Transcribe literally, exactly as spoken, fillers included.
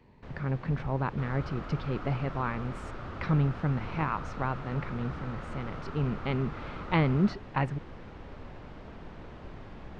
kind of control that narrative to keep the headlines coming from the House rather than coming from the Senate. In and and as